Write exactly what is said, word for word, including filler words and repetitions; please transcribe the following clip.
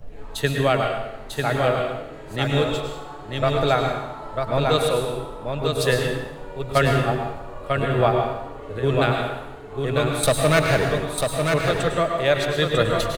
छिंदवाड़ा छिंदवाड़ा नीमुच रतलाम मंदसौर मंदसौर खंडवा खंडवा गुना गुना सतना ठारे सतना छोट छोट एयर स्ट्रिप रही।